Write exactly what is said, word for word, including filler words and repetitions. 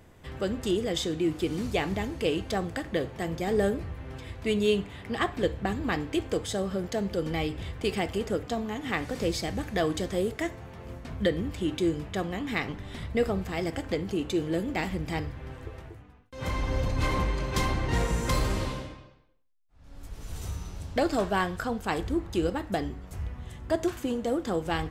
vẫn chỉ là sự điều chỉnh giảm đáng kể trong các đợt tăng giá lớn. Tuy nhiên, nếu áp lực bán mạnh tiếp tục sâu hơn trong tuần này, thiệt hại kỹ thuật trong ngắn hạn có thể sẽ bắt đầu cho thấy các đỉnh thị trường trong ngắn hạn, nếu không phải là các đỉnh thị trường lớn đã hình thành. Đấu thầu vàng không phải thuốc chữa bách bệnh. Kết thúc phiên đấu thầu vàng